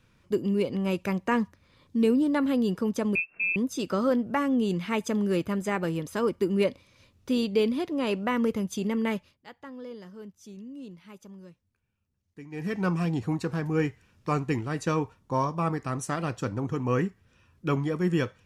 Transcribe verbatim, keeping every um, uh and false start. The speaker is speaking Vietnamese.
tự nguyện ngày càng tăng. Nếu như năm hai nghìn không trăm mười chín chỉ có hơn ba nghìn hai trăm người tham gia bảo hiểm xã hội tự nguyện, thì đến hết ngày ba mươi tháng chín năm nay đã tăng lên là hơn chín nghìn hai trăm người. Tính đến hết năm hai nghìn không trăm hai mươi, toàn tỉnh Lai Châu có ba mươi tám xã đạt chuẩn nông thôn mới, đồng nghĩa với việc